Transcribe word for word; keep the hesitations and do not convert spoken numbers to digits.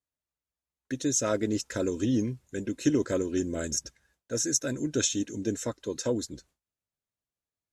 Bitte sage nicht Kalorien, wenn du Kilokalorien meinst. Das ist ein Unterschied um den Faktor tausend.